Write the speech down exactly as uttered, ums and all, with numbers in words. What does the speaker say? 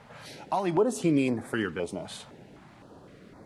Ollie, what does he mean for your business?